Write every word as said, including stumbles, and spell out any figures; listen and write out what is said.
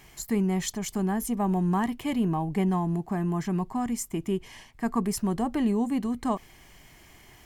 Stoji nešto što nazivamo markerima u genomu koje možemo koristiti kako bismo dobili uvid u to